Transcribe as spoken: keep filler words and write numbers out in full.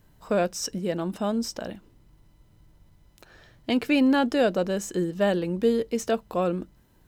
sköts genom fönster. En kvinna dödades i Vällingby i Stockholm